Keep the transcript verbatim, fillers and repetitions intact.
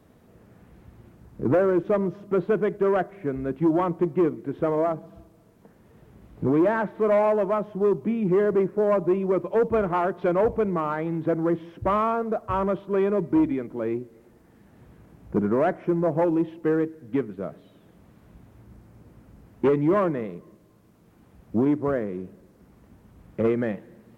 There is some specific direction that you want to give to some of us. And we ask that all of us will be here before Thee with open hearts and open minds and respond honestly and obediently to the direction the Holy Spirit gives us. In Your name we pray. Amen.